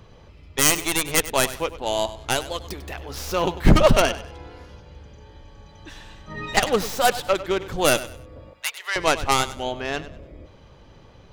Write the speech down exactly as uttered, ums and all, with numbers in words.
Man getting hit by football. I love, dude, that was so good. That was such a good clip. Thank you very much, Hans Mole Man.